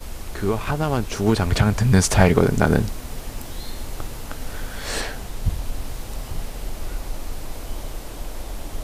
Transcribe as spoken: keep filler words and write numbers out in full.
그거 하나만 주구장창 듣는 스타일이거든 나는.